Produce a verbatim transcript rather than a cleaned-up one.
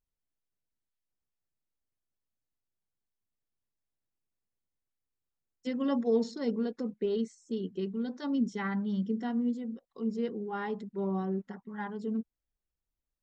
যেগুলো বলছো এগুলো তো বেসিক, এগুলো তো আমি জানি, কিন্তু আমি ওই যে ওই যে হোয়াইট বল, তারপর আরো যেন